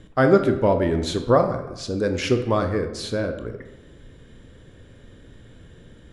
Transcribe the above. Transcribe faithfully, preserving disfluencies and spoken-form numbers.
I looked at Bobby in surprise and then shook my head sadly.